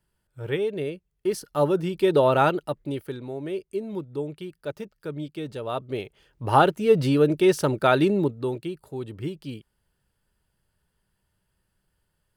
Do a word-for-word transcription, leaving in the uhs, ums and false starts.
रे ने इस अवधि के दौरान अपनी फ़िल्मों में इन मुद्दों की कथित कमी के जवाब में भारतीय जीवन के समकालीन मुद्दों की खोज भी की।